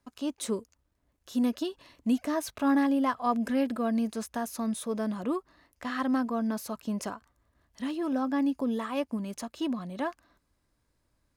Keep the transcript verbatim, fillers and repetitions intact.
चकित छु किनकि निकास प्रणालीलाई अपग्रेड गर्ने जस्ता संशोधनहरू कारमा गर्न सकिन्छ र यो लगानीको लायक हुनेछ कि भनेर।